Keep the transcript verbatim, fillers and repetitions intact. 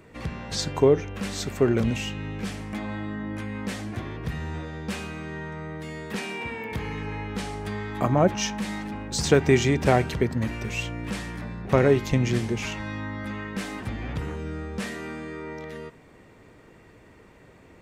skor sıfırlanır. Amaç, stratejiyi takip etmektir. Para ikincildir.